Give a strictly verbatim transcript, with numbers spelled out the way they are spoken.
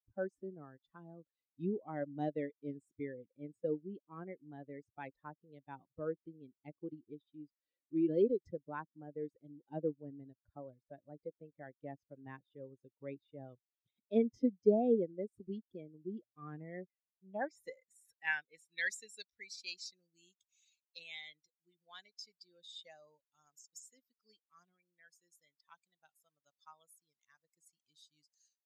person or a child, you are mother in spirit. And so we honored mothers by talking about birthing and equity issues related to Black mothers and other women of color. So I'd like to thank our guest from that show. It was a great show. And today and this weekend, we honor nurses. Um, it's Nurses Appreciation Week, and we wanted to do a show um, specifically honoring nurses and talking about some of the policy and advocacy issues